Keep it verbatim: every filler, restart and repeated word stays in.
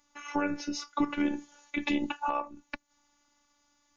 Francis Godwin gedient haben.